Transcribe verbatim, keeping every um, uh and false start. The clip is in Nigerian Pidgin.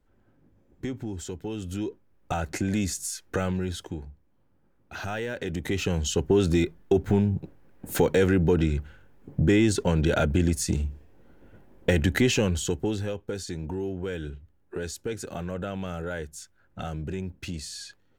People suppose do at least primary school. Higher education suppose dey open for everybody based on their ability. Education suppose help person grow well, respect another man right, and bring peace.